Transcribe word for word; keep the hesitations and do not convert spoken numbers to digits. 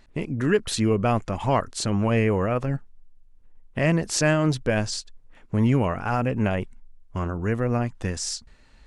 It grips you about the heart some way or other, and it sounds best when you are out at night on a river like this.